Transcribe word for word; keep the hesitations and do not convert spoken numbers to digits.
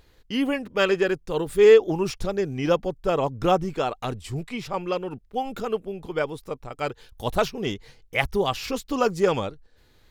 Event ম্যানেজারের তরফে অনুষ্ঠানের নিরাপত্তার অগ্রাধিকার আর ঝুঁকি সামলানোর পুঙ্খানুপুঙ্খ ব্যবস্থা থাকার কথা শুনে এত আশ্বস্ত লাগছে আমার!